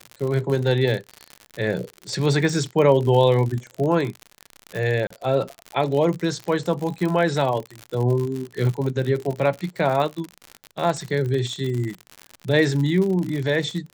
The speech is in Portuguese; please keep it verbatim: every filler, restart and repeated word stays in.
o que eu recomendaria é, é se você quer se expor ao dólar ou ao Bitcoin, é, a, agora o preço pode estar um pouquinho mais alto, então eu recomendaria comprar picado. Ah, você quer investir dez mil, investe